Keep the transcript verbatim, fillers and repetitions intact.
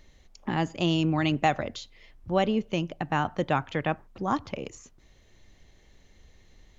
as a morning beverage. What do you think about the Doctored Up lattes?